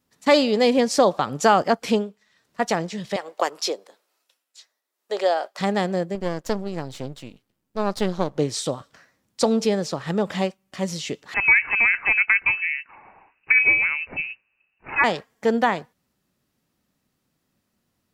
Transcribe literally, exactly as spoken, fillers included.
蔡宜瑜那天受访，你知道要听他讲一句非常关键的，那个台南的那个正副议长选举弄到最后被刷，中间的时候还没有开开始选，赖跟赖